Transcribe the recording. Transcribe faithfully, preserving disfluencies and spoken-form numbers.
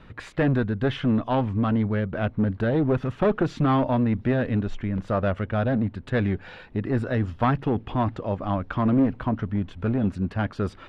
extended edition of MoneyWeb at midday, with a focus now on the beer industry in South Africa. I don't need to tell you, it is a vital part of our economy. It contributes billions in taxes